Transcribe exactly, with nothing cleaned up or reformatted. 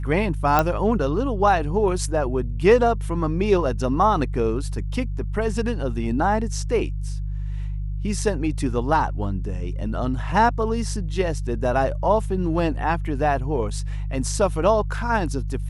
grandfather owned a little white horse that would get up from a meal at Delmonico's to kick the President of the United States. He sent me to the lot one day and unhappily suggested that I often went after that horse and suffered all kinds of